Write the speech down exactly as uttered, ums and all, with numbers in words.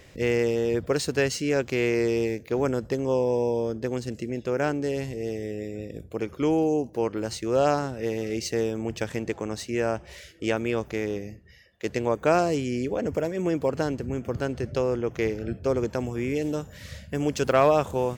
Eh, por eso te decía que, que bueno, tengo, tengo un sentimiento grande eh, por el club, por la ciudad, eh, hice mucha gente conocida y amigos que, que tengo acá y bueno, para mí es muy importante, muy importante todo lo que, todo lo que estamos viviendo, es mucho trabajo.